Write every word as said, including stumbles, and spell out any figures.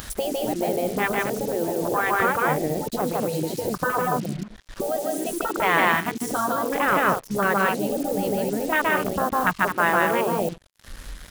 These women were removed or gardeners of reached clothing. Who was a single man had sold out, lodging, living, traveling, half a mile away.